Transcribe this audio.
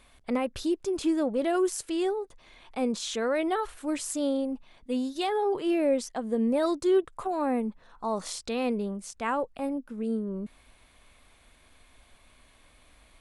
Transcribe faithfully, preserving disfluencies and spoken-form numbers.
and I peeped into the widow's field, and sure enough were seen the yellow ears of the mildewed corn, all standing stout and green.